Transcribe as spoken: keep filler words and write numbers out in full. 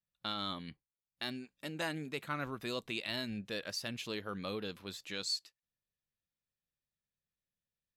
Um, and and then they kind of reveal at the end that essentially her motive was just